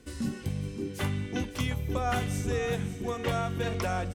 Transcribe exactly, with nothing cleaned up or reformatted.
O que fazer quando a verdade